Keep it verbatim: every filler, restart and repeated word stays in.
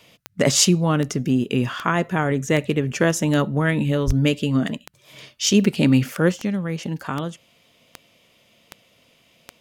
that she wanted to be a high-powered executive, dressing up, wearing heels, making money. She became a first-generation college